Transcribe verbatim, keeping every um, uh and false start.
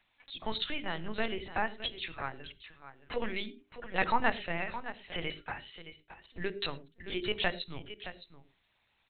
qui construisent un nouvel espace pictural. Pour lui, la grande affaire, c'est l'espace, le temps, les déplacements.